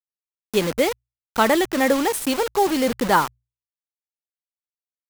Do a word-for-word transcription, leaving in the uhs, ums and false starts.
என்னது, கடலுக்கு நடுவுல சிவன் கோவில் இருக்குதா?